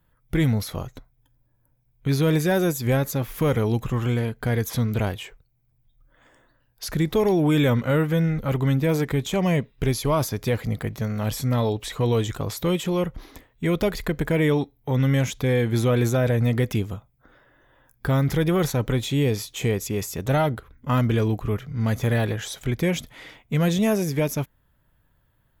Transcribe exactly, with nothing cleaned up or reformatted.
Primul sfat. Vizualizează-ți viața fără lucrurile care îți sunt dragi. Scriitorul William Irwin argumentează că cea mai prețioasă tehnică din arsenalul psihologic al stoicilor e o tactică pe care el o numește vizualizarea negativă. Ca într-adevăr să apreciezi ce ți este drag, ambele lucruri materiale și sufletești, imaginează-ți viața